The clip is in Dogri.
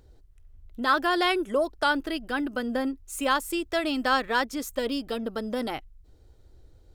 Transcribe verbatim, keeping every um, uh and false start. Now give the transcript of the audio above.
नागालैंड लोकतांत्रिक गंढ बंधन सियासी धड़ें दा राज्य स्तरी गंढ बंधन ऐ।